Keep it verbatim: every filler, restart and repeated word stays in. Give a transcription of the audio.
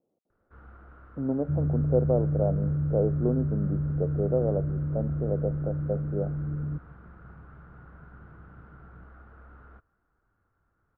Només se'n conserva el crani, que és l'únic indici que queda de l'existència d'aquesta espècie.